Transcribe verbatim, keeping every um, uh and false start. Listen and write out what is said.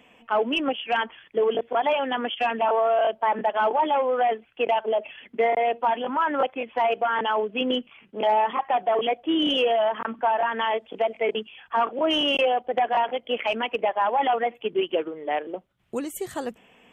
قومي مشران لولسوالۍ او مشران دا پام دغه ول ورځ کې راغلل د پارلمان وکیل صاحبان او ځینی حتی دولتي همکاران چې دلته دي هغوی په دغه کې خیمه کې دغه ول ورځ کې دوی ګډون لرلو. ولسی خلک